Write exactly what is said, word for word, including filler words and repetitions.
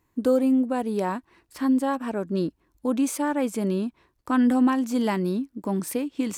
दरिंगबाड़ीया सानजा भारतनि अडिशा रायजोनि कन्धमाल जिल्लानि गंसे हिल स्टेशन।